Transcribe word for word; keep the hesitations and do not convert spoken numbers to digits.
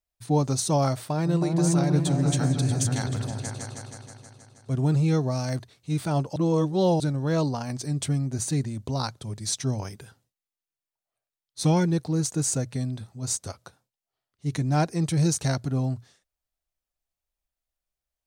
for the Tsar finally decided to return to his capital. But when he arrived, he found all the roads and rail lines entering the city blocked or destroyed. Tsar Nicholas the Second was stuck. He could not enter his capital,